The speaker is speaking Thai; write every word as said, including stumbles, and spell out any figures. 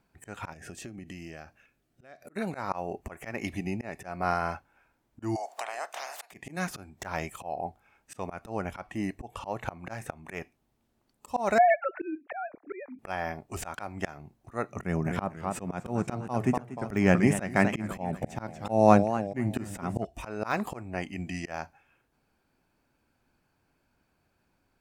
เครือข่ายโซเชียลมีเดียและเรื่องราวพอดแคสต์ใน อี พี นี้เนี่ยจะมาดูกลยุทธ์ทางเศรษฐกิจที่น่าสนใจของ Zomato นะครับที่พวกเขาทำได้สำเร็จข้อแรกก็คือการเปลี่ยนแปลงอุตสาหกรรมอย่างรวดเร็วนะครับ Zomato ตั้งเป้าที่จะเปลี่ยนนิสัยการกินของประชากร หนึ่งจุดสามหก พันล้านคนในอินเดีย